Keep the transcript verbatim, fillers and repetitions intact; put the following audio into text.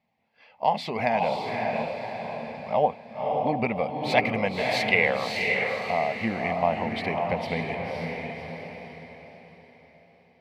Also had a, well, a little bit of a Second Amendment scare uh, here in my home state of Pennsylvania.